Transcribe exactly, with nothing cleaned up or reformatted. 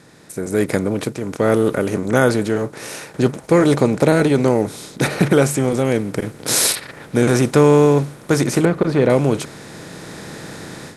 Estás dedicando mucho tiempo al, al gimnasio. Yo, yo por el contrario, no, lastimosamente. Necesito, pues sí, sí lo he considerado mucho.